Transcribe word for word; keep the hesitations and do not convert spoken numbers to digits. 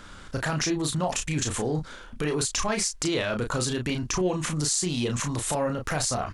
The country was not beautiful, but it was twice dear because it had been torn from the sea and from the foreign oppressor.